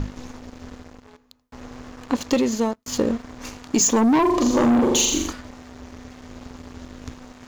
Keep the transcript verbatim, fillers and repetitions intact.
авторизация и сломал позвоночник.